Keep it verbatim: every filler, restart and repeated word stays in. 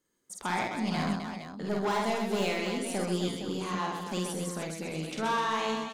part, you know, the weather varies, so we, we have places where it's very dry,